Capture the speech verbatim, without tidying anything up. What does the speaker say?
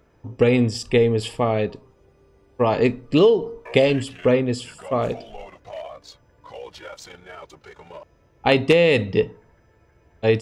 brain's game is fried. Right, little game's brain is fried. I did. I